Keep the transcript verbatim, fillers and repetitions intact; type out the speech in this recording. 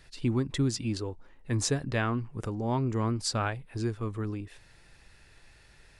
He went to his easel and sat down with a long-drawn sigh as if of relief.